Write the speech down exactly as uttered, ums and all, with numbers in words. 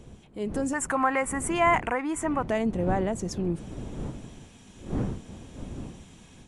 Entonces, como les decía, revisen Votar entre balas, es un